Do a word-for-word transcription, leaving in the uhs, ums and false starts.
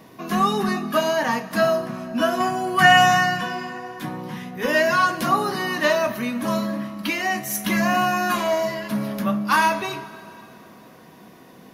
Knowing, but I go nowhere. Yeah, I know that everyone gets scared, but I be